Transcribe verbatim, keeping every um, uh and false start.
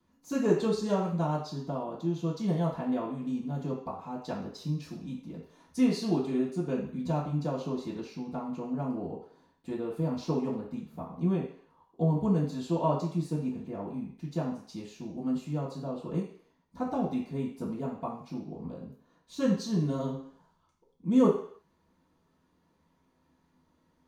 这个就是要让大家知道，就是说既然要谈疗愈力，那就把它讲得清楚一点。这也是我觉得这本余嘉宾教授写的书当中让我觉得非常受用的地方，因为我们不能只说哦进去身体很疗愈就这样子结束，我们需要知道说，哎，它到底可以怎么样帮助我们，甚至呢没有